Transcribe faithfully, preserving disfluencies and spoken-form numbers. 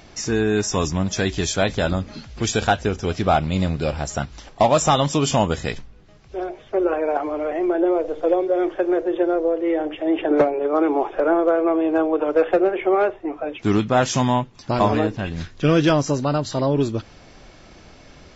سازمان چای کشور که الان پشت خط ارتباطی برنامه نمودار هستن. آقا سلام، صبح شما بخیر. بسم الله الرحمن الرحیم. من از سلام دارم خدمت جناب عالی، همچنین شنوندگان محترم برنامه نمودار در خدمت شما هستیم. درود بر شما آقای تقیی. جناب جهان ساز، منم سلام و روز بخیر.